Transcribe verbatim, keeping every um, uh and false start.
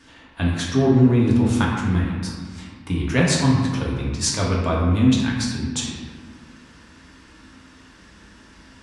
An extraordinary little fact remains: the address on his clothing discovered by the merest accident